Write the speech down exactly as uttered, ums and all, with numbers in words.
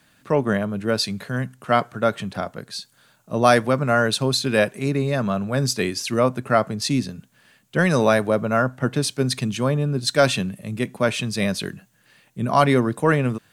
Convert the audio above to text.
program addressing current crop production topics. A live webinar is hosted at eight a.m. on Wednesdays throughout the cropping season. During the live webinar, participants can join in the discussion and get questions answered. An audio recording of